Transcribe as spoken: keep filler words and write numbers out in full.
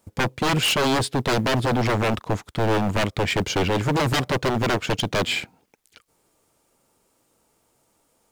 Po pierwsze, jest tutaj bardzo dużo wątków, którym warto się przyjrzeć. W ogóle warto ten wyrok przeczytać